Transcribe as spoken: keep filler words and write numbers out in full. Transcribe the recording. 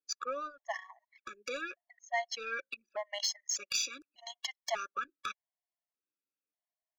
scroll down, and there inside your information section, you need to tap on